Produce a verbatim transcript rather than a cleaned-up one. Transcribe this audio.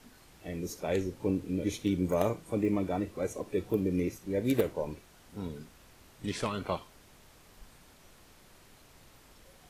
eines Reisekunden geschrieben war, von dem man gar nicht weiß, ob der Kunde im nächsten Jahr wiederkommt. Hm. Nicht so einfach.